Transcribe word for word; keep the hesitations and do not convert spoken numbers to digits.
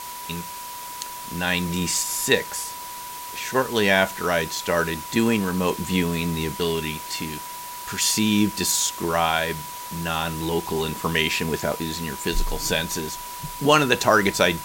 ninety-six, shortly after I'd started doing remote viewing, the ability to perceive, describe non-local information without using your physical senses. One of the targets I